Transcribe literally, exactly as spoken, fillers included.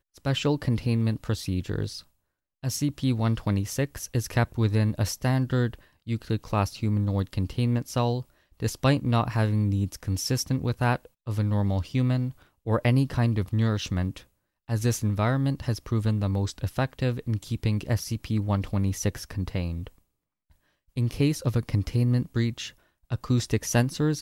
Special Containment Procedures. S C P one twenty-six is kept within a standard Euclid-class humanoid containment cell, despite not having needs consistent with that of a normal human or any kind of nourishment, as this environment has proven the most effective in keeping S C P one twenty-six contained. In case of a containment breach, acoustic sensors